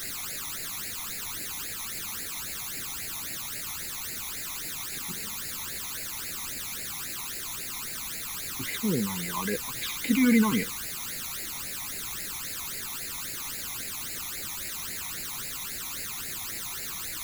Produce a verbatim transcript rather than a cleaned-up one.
そうなんや、あれ、スキル寄りなんや。